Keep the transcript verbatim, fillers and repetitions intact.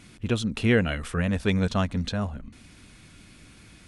He doesn't care now for anything that I can tell him.